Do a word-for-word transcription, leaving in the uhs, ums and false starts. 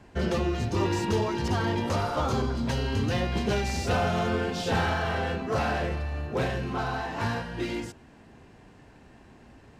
Those books, more time for fun. Let the sun shine bright when my happy